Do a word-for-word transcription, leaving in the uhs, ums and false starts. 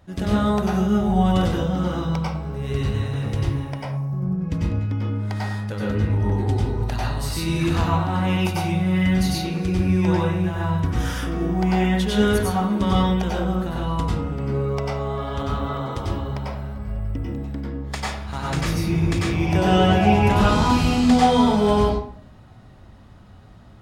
到了我的脸，等不到西海天气蔚蓝，无言这苍茫的高原，还记得你答应我。